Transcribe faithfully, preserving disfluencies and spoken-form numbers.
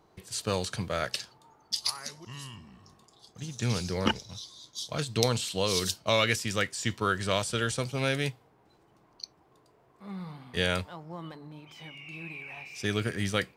The spells come back. What are you doing, Dorn? Why is Dorn slowed? Oh, I guess he's like super exhausted or something, maybe. Mm, yeah. A woman needs her beauty rest. See, look at he's like